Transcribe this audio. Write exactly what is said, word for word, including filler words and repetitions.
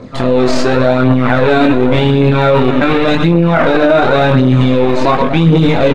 والسلام على نبينا محمد وعلى آله وصحبه